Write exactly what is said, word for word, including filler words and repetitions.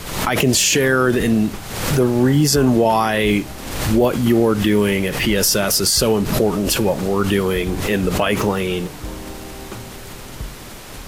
I can share in the reason why what you're doing at P S S is so important to what we're doing in the bike lane.